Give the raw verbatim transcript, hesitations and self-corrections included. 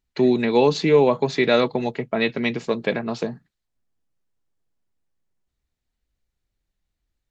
tu negocio o has considerado como que expandir también tus fronteras? No sé.